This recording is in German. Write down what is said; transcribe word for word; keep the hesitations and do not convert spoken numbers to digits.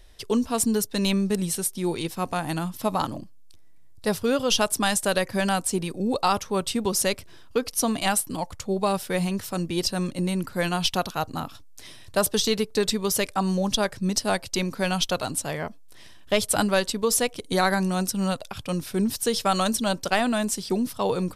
Unpassendes Benehmen beließ es die UEFA bei einer Verwarnung. Der frühere Schatzmeister der Kölner C D U, Arthur Tybusek, rückt zum ersten Oktober für Henk van Betem in den Kölner Stadtrat nach. Das bestätigte Tybusek am Montagmittag dem Kölner Stadtanzeiger. Rechtsanwalt Tybusek, Jahrgang neunzehnhundertachtundfünfzig, war neunzehnhundertdreiundneunzig Jungfrau im